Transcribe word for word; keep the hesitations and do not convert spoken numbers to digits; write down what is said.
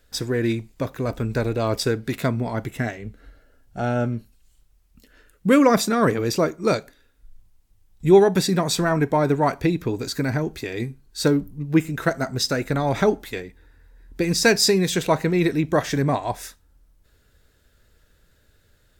to really buckle up and da da da to become what I became. Um, real life scenario is like, look, you're obviously not surrounded by the right people that's going to help you, so we can correct that mistake and I'll help you. But instead, Cena's just like immediately brushing him off.